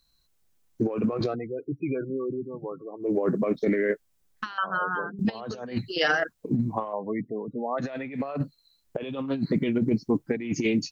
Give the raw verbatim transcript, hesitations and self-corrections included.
तो water park जाने का, इतनी गर्मी हो रही है तो वाटर हम लोग वाटर पार्क चले गए। हाँ हाँ और हाँ, वहां बिल्कुल जाने, ठीक है यार। हाँ वही तो तो वहां जाने के बाद पहले तो हमने टिकट विकेट बुक करी, चेंज